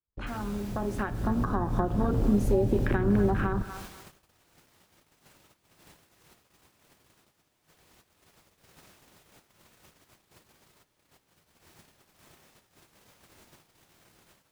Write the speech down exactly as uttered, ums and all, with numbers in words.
ทางบริษัทต้องขอขอโทษคุณเซฟอีกครั้งหนึ่งนะคะ